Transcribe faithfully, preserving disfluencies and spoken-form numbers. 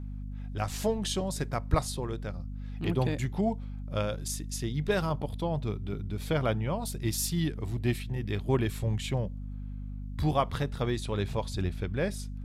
La fonction, c'est ta place sur le terrain. Et okay. donc, du coup, euh, c'est, c'est hyper important de, de, de faire la nuance. Et si vous définissez des rôles et fonctions pour après travailler sur les forces et les faiblesses,